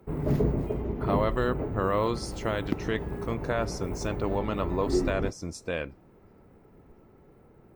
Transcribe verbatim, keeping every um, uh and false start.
However, Perros tried to trick Kunkas and sent a woman of low status instead.